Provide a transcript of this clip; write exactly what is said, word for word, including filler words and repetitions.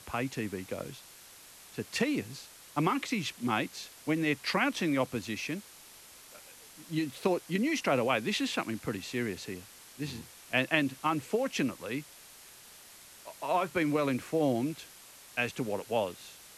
pay T V goes to tears amongst his mates when they're trouncing the opposition. You thought, you knew straight away, this is something pretty serious here. This is, and, and unfortunately, I've been well informed as to what it was.